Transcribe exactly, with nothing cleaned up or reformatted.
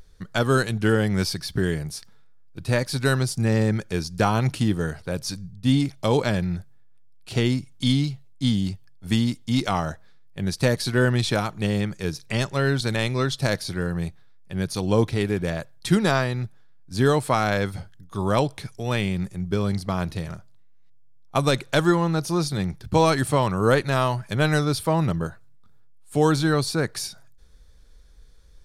ever enduring this experience. The taxidermist's name is Don Keever. That's D O N K E E V E R. And his taxidermy shop name is Antlers and Anglers Taxidermy. And it's located at two nine zero five Grelk Lane in Billings, Montana. I'd like everyone that's listening to pull out your phone right now and enter this phone number, four oh six